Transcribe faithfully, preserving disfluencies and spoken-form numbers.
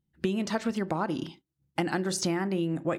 being in touch with your body and understanding what